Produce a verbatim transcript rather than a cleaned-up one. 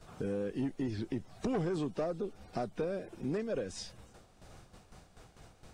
é, e, e, e por resultado até nem merece.